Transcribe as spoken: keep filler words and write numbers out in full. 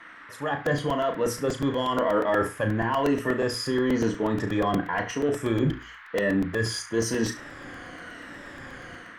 let's wrap this one up. Let's let's move on. Our our finale for this series is going to be on actual food, and this this is